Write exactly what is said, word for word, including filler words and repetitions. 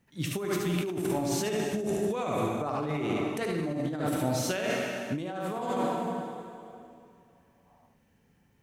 Il faut expliquer aux Français pourquoi vous parlez tellement bien français, mais avant,